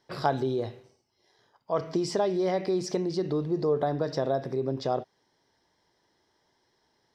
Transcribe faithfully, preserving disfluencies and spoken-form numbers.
खाली है। और तीसरा ये है कि इसके नीचे दूध भी दो टाइम का चल रहा है, तकरीबन चार